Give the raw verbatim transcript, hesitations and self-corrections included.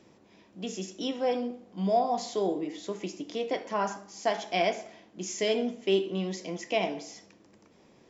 This is even more so with sophisticated tasks such as discerning fake news and scams.